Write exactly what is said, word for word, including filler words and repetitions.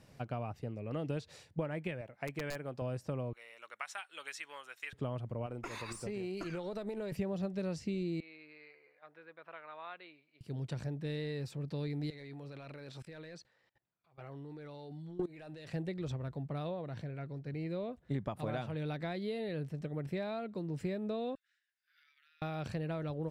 acaba haciéndolo, ¿no? Entonces, bueno, hay que ver, hay que ver con todo esto lo que, lo que pasa. Lo que sí podemos decir es que lo vamos a probar dentro de poquito. Sí, tiempo. Y luego también lo decíamos antes así, antes de empezar a grabar, y, y que mucha gente, sobre todo hoy en día que vivimos de las redes sociales, habrá un número muy grande de gente que los habrá comprado, habrá generado contenido, y para afuera. Habrá salido en la calle, en el centro comercial, conduciendo, habrá generado en algunos